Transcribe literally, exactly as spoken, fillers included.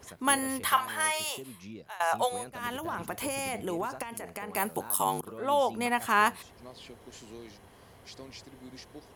มันทำให้องค์การระหว่างประเทศหรือว่าการจัดการการปกครองโลกเนี่ยนะคะ